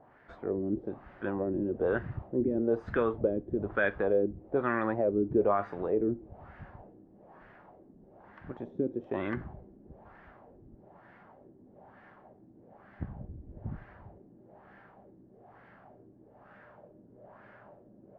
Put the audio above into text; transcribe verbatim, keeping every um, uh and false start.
extra ones that's been running a bit. Again, this goes back to the fact that it doesn't really have a good oscillator, which is such a shame.